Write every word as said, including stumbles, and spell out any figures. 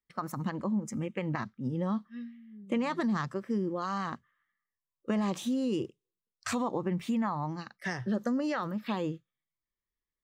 ความสัมพันธ์ก็คงจะไม่เป็นแบบนี้เนาะแต่เนี้ยปัญหาก็คือว่าเวลาที่เขาบอกว่าเป็นพี่น้องอ่ะเราต้องไม่ยอมให้ใคร